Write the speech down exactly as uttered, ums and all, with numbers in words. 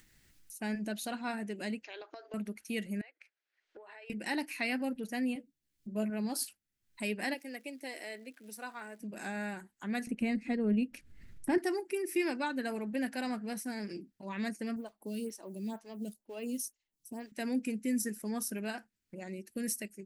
فانت بصراحة هتبقى ليك علاقات برضو كتير هناك، وهيبقى لك حياة برضو تانية برا مصر. هيبقى لك انك انت آه، ليك بصراحة هتبقى عملت كيان حلو ليك. فانت ممكن فيما بعد لو ربنا كرمك مثلا وعملت مبلغ كويس او جمعت مبلغ كويس، فانت ممكن تنزل في مصر بقى، يعني تكون استك-